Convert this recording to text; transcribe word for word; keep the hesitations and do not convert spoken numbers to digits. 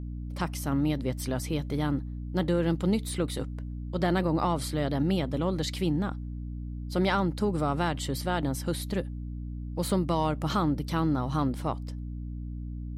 tacksam medvetslöshet igen när dörren på nytt slogs upp och denna gång avslöjade en medelålders kvinna som jag antog var värdshusvärdens hustru och som bar på handkanna och handfat.